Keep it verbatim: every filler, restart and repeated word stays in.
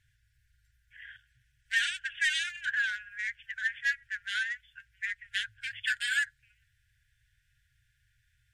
Well, the film, um, American Idol, The Rise of American Rock Poster Art,